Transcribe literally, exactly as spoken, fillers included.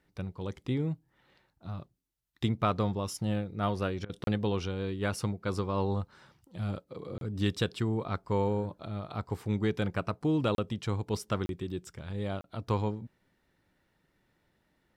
ten kolektív. A tým pádom vlastne naozaj, že to nebolo, že ja som ukazoval dieťaťu, ako, ako funguje ten katapult, ale tí, čo ho postavili, tie decká. Hej, a, a toho